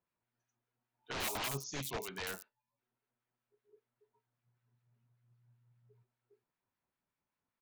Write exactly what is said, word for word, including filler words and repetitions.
There are a lot of seats over there.